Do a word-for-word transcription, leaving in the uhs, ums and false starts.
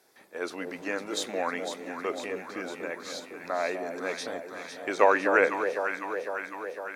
As we begin this morning, look into the next night and the next night is, are you ready?